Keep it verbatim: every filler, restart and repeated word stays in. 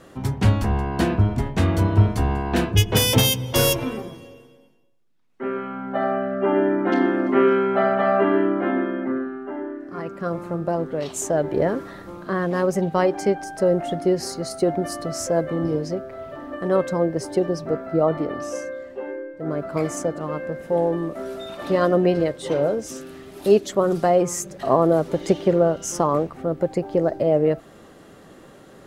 I come from Belgrade, Serbia, and I was invited to introduce your students to Serbian music, and not only the students but the audience. In my concert I perform piano miniatures, each one based on a particular song from a particular area.